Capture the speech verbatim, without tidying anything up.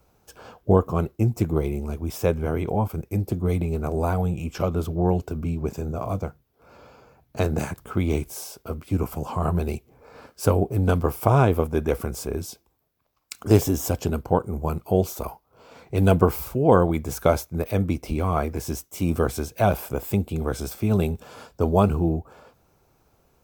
work on integrating, like we said very often, integrating and allowing each other's world to be within the other. And that creates a beautiful harmony. So in number five of the differences, this is such an important one also. In number four, we discussed in the M B T I, this is T versus F, the thinking versus feeling, the one who